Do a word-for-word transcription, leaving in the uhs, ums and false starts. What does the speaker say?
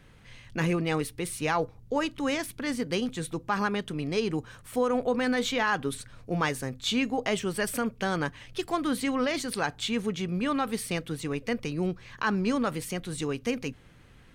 Na reunião especial, oito ex-presidentes do Parlamento Mineiro foram homenageados. O mais antigo é José Santana, que conduziu o Legislativo de mil novecentos e oitenta e um a mil novecentos e oitenta e